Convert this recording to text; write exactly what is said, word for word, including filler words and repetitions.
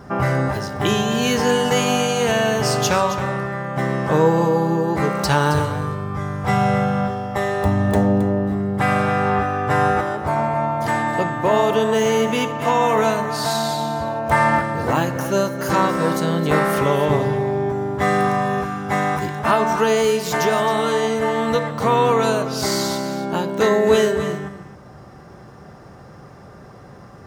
as easily as chalk over time. The border may be porous like the carpet on your floor. The outrage join the chorus like the wind.